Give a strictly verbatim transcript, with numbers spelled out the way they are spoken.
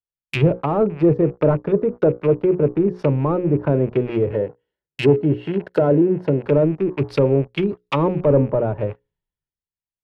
यह आग जैसे प्राकृतिक तत्व के प्रति सम्मान दिखाने के लिए है, जो कि शीतकालीन संक्रांति उत्सवों की आम परंपरा है।